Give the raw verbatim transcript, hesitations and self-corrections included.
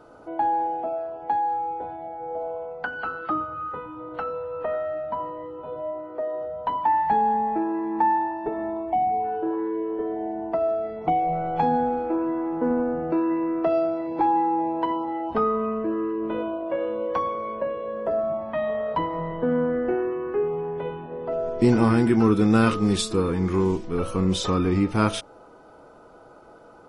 این آهنگ مورد نقد نیست، این رو به خانم صالحی پخش